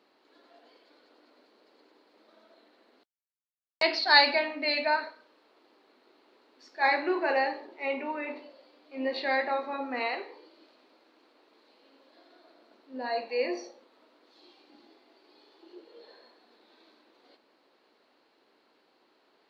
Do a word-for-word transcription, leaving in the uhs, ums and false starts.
Next, I can take a sky blue color and do it in the shirt of a man like this.